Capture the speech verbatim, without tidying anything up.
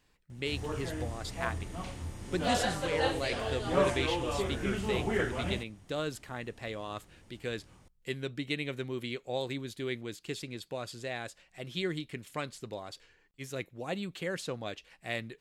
make his boss happy. But this is where, like, the motivational speaker thing from the beginning does kind of pay off, because in the beginning of the movie, all he was doing was kissing his boss's ass, and here he confronts the boss. He's like, why do you care so much? And